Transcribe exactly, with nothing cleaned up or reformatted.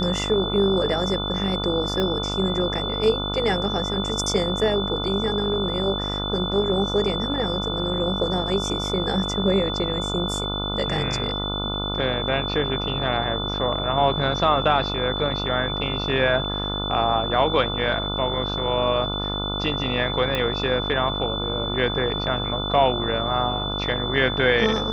可能是因为我了解不太多，所以我听了之后感觉，哎，这两个好像之前在我的印象当中没有很多融合点，他们两个怎么能融合到一起去呢？就会有这种新奇的感觉。嗯、对，但确实听下来还不错。然后可能上了大学更喜欢听一些啊、呃、摇滚乐，包括说近几年国内有一些非常火的乐队，像什么告五人啊、犬儒乐队。嗯